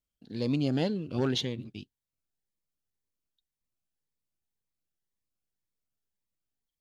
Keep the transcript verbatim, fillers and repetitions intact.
لامين يامال هو اللي شايل ام بي.